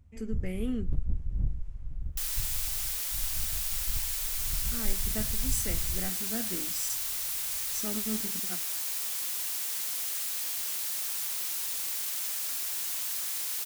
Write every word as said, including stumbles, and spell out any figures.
Tudo bem? Ah, aqui tá tudo certo, graças a Deus. Só um pouco da